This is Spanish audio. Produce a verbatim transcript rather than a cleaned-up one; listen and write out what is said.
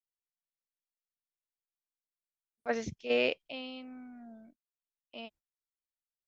Pues es que en, en